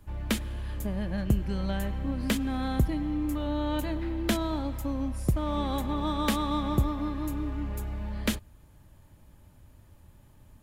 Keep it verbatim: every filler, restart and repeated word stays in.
and life was nothing but an awful song.